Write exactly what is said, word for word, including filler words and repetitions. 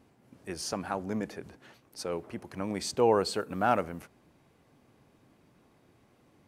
is somehow limited. So people can only store a certain amount of information.